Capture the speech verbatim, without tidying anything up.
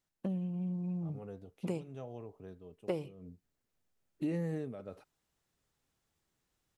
음, 아무래도 네, 기본적으로 그래도 네, 조금 일마다